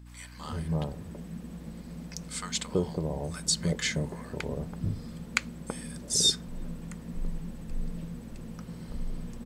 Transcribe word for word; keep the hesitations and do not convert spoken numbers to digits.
in mind. First of all, First of all let's make let's sure, make sure it's